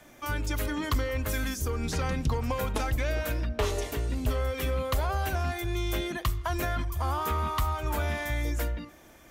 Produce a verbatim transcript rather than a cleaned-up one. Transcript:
Want you to remain till the sunshine come out again. Girl, you're all I need, and I'm always